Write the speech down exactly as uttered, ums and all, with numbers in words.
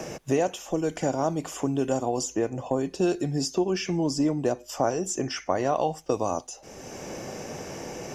Wertvolle Keramikfunde daraus werden heute im Historischen Museum der Pfalz in Speyer aufbewahrt.